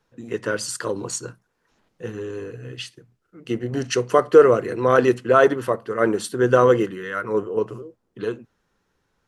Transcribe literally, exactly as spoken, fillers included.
yetersiz kalması e, işte gibi birçok faktör var. Yani maliyet bile ayrı bir faktör. Anne sütü bedava geliyor yani o, o da bile